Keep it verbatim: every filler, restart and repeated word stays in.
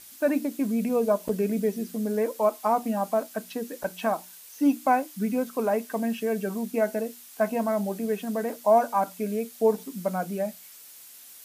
इस तरीके की वीडियोस आपको डेली बेसिस पे मिले और आप यहाँ पर अच्छे से अच्छा सीख पाए। वीडियोस को लाइक कमेंट शेयर जरूर किया करें ताकि हमारा मोटिवेशन बढ़े और आपके लिए कोर्स बना दिया है